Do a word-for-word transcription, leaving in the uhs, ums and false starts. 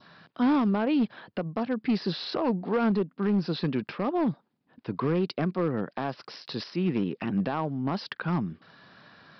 Ah, Marie, the butter piece is so grand it brings us into trouble. The great emperor asks to see thee, and thou must come.